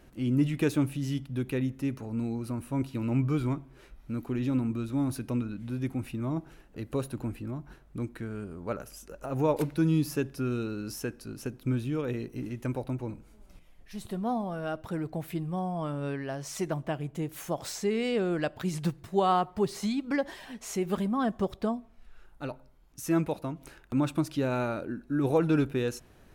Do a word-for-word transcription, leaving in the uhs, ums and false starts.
et une éducation physique de qualité pour nos enfants qui en ont besoin. Nos collégiens en ont besoin en ces temps de, de déconfinement et post-confinement. Donc euh, voilà, avoir obtenu cette, cette, cette mesure est, est, est important pour nous. Justement, euh, après le confinement, euh, la sédentarité forcée, euh, la prise de poids possible, c'est vraiment important ? Alors, c'est important. Moi, je pense qu'il y a le rôle de l'E P S.